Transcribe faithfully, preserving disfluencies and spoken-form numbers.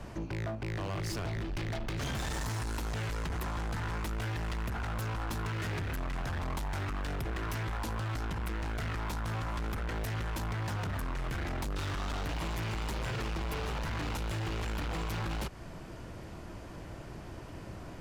Alasan